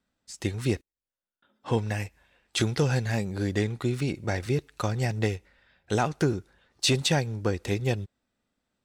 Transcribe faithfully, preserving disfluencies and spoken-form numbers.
tiếng Việt. Hôm nay, chúng tôi hân hạnh gửi đến quý vị bài viết có nhan đề Lão Tử, chiến tranh bởi thế nhân.